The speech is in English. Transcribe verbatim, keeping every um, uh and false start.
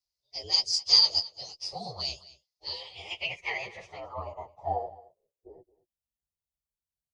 And that's kind of a, a cool way. Uh, and I think it's kind of interesting the way that uh,